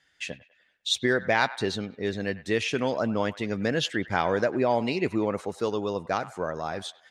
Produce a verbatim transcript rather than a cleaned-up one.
Spirit baptism is an additional anointing of ministry power that we all need if we want to fulfill the will of God for our lives.